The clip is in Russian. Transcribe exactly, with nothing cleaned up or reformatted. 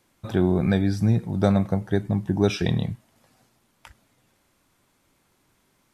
Не усматриваю новизны в данном конкретном приглашении.